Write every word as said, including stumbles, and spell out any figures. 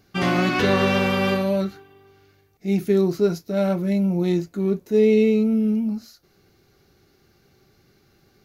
My God, He fills the starving with good things.